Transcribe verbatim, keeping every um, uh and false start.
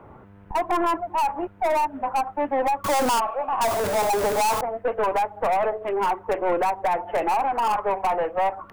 طبعا می‌شوند به خاطر دولت مردم عزیزانندگان که دولت شعار سیم هست که دولت در کنار مردم و لذا